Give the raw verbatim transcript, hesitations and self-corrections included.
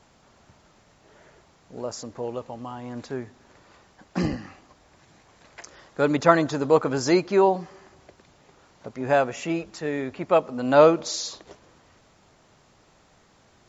Lesson pulled up on my end too. Go ahead and be turning to the book of Ezekiel. Hope you have a sheet to keep up with the notes.